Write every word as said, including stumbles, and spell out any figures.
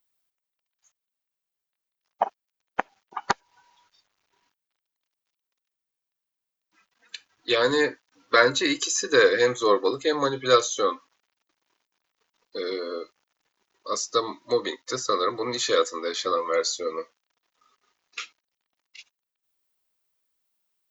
Yani bence ikisi de hem zorbalık hem manipülasyon. Ee, aslında mobbing de sanırım bunun iş hayatında yaşanan versiyonu.